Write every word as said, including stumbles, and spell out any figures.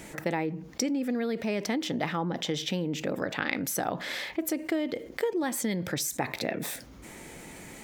that I didn't even really pay attention to how much has changed over time. So it's a good, good lesson in perspective.